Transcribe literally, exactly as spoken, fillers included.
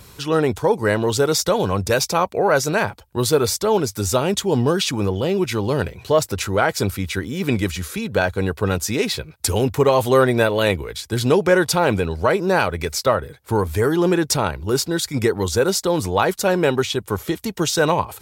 learning program Rosetta Stone on desktop or as an app. Rosetta Stone is designed to immerse you in the language you're learning. Plus, the True Accent feature even gives you feedback on your pronunciation. Don't put off learning that language. There's no better time than right now to get started. For a very limited time, listeners can get Rosetta Stone's lifetime membership for fifty percent off